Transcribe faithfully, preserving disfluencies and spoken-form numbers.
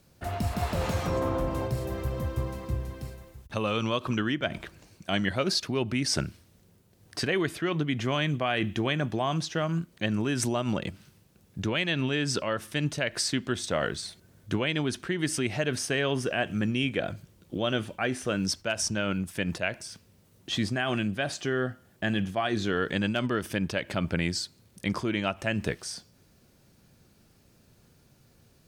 Hello and welcome to Rebank. I'm your host, Will Beeson. Today we're thrilled to be joined by Dwayna Blomstrom and Liz Lumley. Dwayna and Liz are fintech superstars. Dwayna was previously head of sales at Meniga, one of Iceland's best-known fintechs. She's now an investor and advisor in a number of fintech companies, including Authentics.